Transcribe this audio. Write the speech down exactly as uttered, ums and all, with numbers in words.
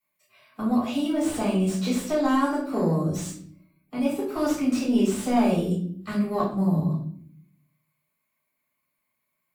And what he was saying is just allow the pause. And if the pause continues, say, and what more?